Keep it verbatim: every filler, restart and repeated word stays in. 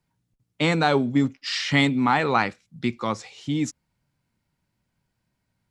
and I will change my life because he's